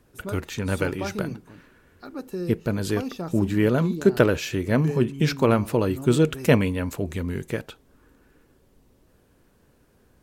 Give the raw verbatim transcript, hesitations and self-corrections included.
erkölcsi nevelésben. Éppen ezért úgy vélem, kötelességem, hogy iskolám falai között keményen fogjam őket.